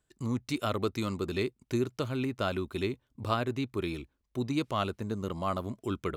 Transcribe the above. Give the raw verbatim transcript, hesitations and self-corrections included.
നൂറ്റി അറുപത്തിയൊമ്പതിലെ തീർത്ഥഹള്ളി താലൂക്കിലെ ഭാരതീപുരയിൽ പുതിയ പാലത്തിന്റെ നിർമ്മാണവും ഉൾപ്പെടും.